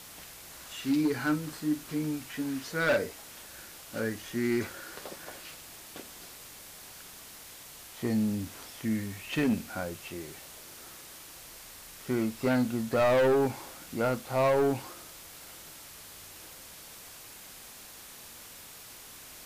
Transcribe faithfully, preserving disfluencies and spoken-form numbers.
是还是平均赛，还是选举选还是最近个到也头。